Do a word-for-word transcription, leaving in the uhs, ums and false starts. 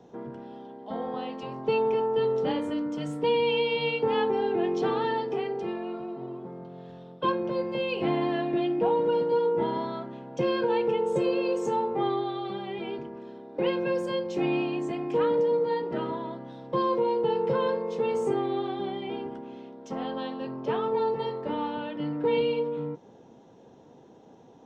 Oh, I do think of the pleasantest thing ever a child can do. Up in the air and over the wall, till I can see so wide. Rivers and trees and cattle and all, over the countryside. Till I look down on the garden green.